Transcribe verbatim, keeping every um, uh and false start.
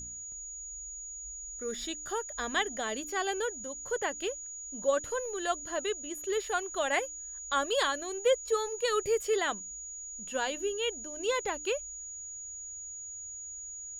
প্রশিক্ষক আমার গাড়ি চালানোর দক্ষতাকে গঠনমূলকভাবে বিশ্লেষণ করায় আমি আনন্দে চমকে উঠেছিলাম। ড্রাইভিংয়ের দুনিয়াটাকে